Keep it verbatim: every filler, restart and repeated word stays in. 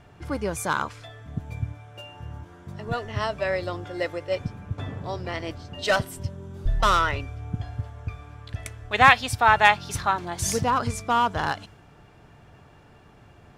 with yourself. I won't have very long to live with it. I'll manage just fine. Without his father, he's harmless. Without his father...